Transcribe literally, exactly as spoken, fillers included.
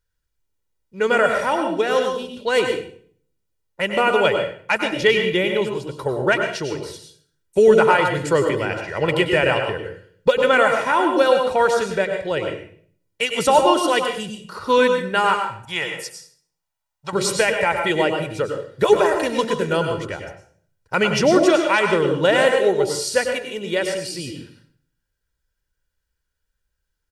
no matter how well he played, and by the way, I think Jayden Daniels was the correct choice for the Heisman Trophy last year. I want to get that out there. But no matter how well Carson Beck played, it was almost like he could not get the respect I feel like he deserved. Go back and look at the numbers, guys. I mean, Georgia either led or was second in the S E C